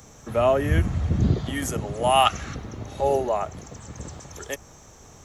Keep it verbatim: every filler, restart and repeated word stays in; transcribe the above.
Valued, use it a lot, a whole lot.